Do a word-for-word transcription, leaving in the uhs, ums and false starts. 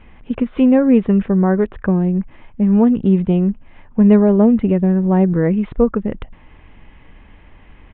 He could see no reason for Margaret's going, and one evening, when they were alone together in the library, he spoke of it.